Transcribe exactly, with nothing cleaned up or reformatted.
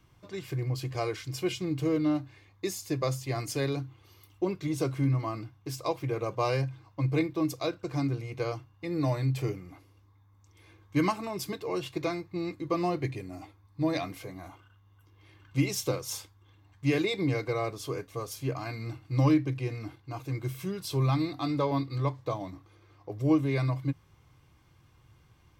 Für die musikalischen Zwischentöne ist Sebastian Sell und Lisa Kühnemann ist auch wieder dabei und bringt uns altbekannte Lieder in neuen Tönen. Wir machen uns mit euch Gedanken über Neubeginne, Neuanfänge. Wie ist das? Wir erleben ja gerade so etwas wie einen Neubeginn nach dem gefühlt so lang andauernden Lockdown, obwohl wir ja noch mit